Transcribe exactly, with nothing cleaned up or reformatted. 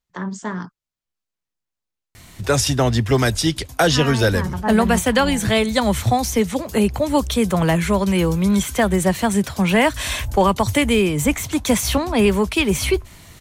ตามสั่ง Incident diplomatique à Jérusalem. L'ambassadeur israélien en France est convoqué dans la journée au ministère des Affaires étrangères pour apporter des explications et évoquer les suites